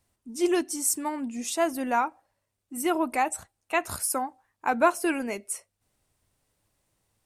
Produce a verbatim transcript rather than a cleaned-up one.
dix lotissement du Chazelas, zéro quatre, quatre cents à Barcelonnette